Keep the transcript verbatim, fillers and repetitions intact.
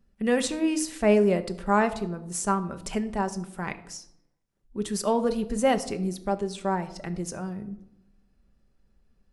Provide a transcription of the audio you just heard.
A notary's failure deprived him of the sum of ten thousand francs, which was all that he possessed in his brother's right and his own.